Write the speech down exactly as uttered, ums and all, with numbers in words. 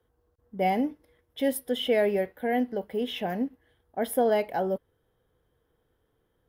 Then, choose to share your current location or select a location.